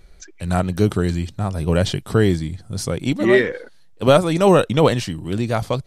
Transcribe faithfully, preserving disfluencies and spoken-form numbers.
and not in a good crazy. Not like, oh, that shit crazy. It's like even yeah. like, but I was like, you know what? You know what industry really got fucked